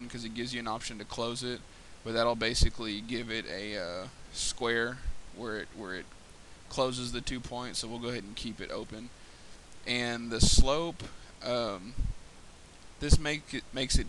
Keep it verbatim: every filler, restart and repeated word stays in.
because it gives you an option to close it, but that'll basically give it a uh, square where it where it closes the two points. So we'll go ahead and keep it open. And the slope, um, this make it makes it